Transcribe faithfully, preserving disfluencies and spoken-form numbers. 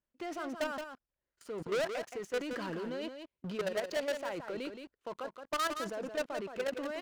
तें सांगता. सगळ्यो ऍक्सेसरी घालूनय गियराच्या हे सायकलीक फकत पांच हजार रुपया फारीक केले तुवें?